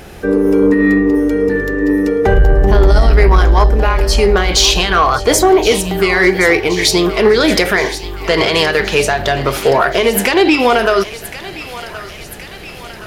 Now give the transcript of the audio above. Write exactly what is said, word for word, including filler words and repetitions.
Hello everyone, welcome back to my channel. This one is very, very interesting and really different than any other case I've done before. And it's gonna be one of those